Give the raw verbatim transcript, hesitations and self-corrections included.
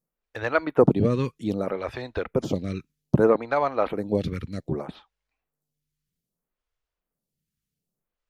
En el ámbito privado y en la relación interpersonal predominaban las lenguas vernáculas.